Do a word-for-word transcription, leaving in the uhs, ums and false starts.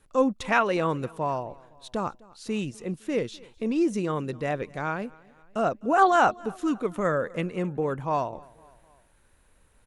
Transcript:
Oh, tally on the fall! Stop, seize, and fish, and easy on the davit guy! Up, well up, the fluke of her, and inboard haul!